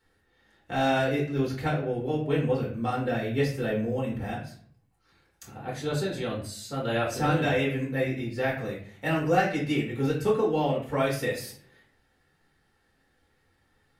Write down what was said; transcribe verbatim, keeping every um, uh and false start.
Uh, it, there was a cut. Well, when was it? Monday, yesterday morning, perhaps. Actually, I sent you on Sunday afternoon. Sunday, even exactly. And I'm glad you did, because it took a while to process.